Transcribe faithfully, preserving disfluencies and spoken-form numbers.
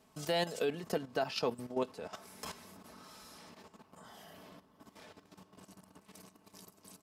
Then a little dash of water.